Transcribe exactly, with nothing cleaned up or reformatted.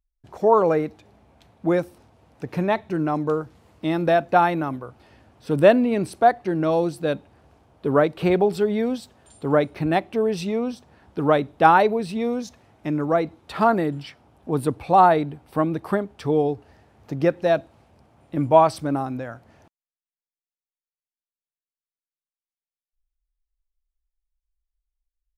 correlate with the connector number and that die number. So then the inspector knows that the right cables are used, the right connector is used, the right die was used, and the right tonnage was applied from the crimp tool to get that embossment on there.